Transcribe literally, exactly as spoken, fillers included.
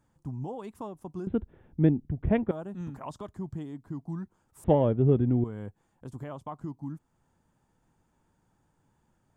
Du må ikke for, for Blizzard, men du kan gøre det. Mm. Du kan også godt købe, pæ- købe guld for, hvad hedder det nu, øh, altså du kan også bare købe guld